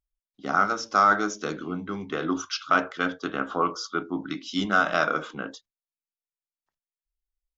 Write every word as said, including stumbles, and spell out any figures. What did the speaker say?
Jahrestages der Gründung der Luftstreitkräfte der Volksrepublik China eröffnet.